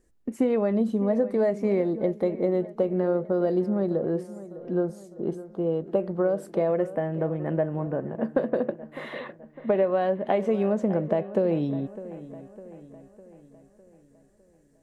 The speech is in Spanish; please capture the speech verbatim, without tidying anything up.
Sí, buenísimo. Eso te iba a decir, el, el, tec- el tecnofeudalismo y los, los este, tech bros que ahora están dominando el mundo, ¿no? Pero vas, ahí seguimos en contacto y